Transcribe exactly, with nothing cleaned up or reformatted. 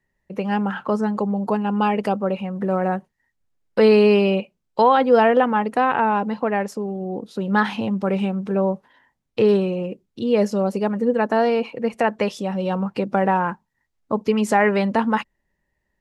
que tengan más cosas en común con la marca, por ejemplo, ¿verdad? Eh, o ayudar a la marca a mejorar su, su imagen, por ejemplo. Eh, y eso, básicamente se trata de, de estrategias, digamos que para optimizar ventas más